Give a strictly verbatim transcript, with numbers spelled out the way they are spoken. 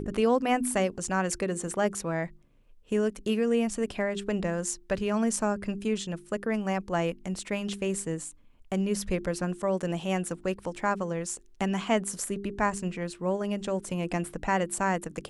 but the old man's sight was not as good as his legs were. He looked eagerly into the carriage windows, but he only saw a confusion of flickering lamplight and strange faces, and newspapers unfurled in the hands of wakeful travelers, and the heads of sleepy passengers rolling and jolting against the padded sides of the